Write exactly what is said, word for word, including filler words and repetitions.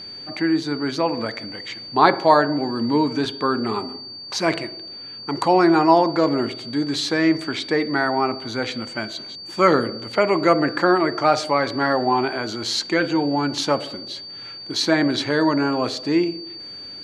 Opportunities as a result of that conviction. My pardon will remove this burden on them. Second, I'm calling on all governors to do the same for state marijuana possession offenses. Third, the federal government currently classifies marijuana as a Schedule one substance, the same as heroin and L S D,